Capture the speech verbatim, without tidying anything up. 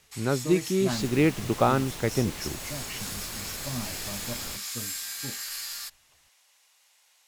نزدیکی سیگریٹ دُکان کَتٮ۪ن چھُ ؟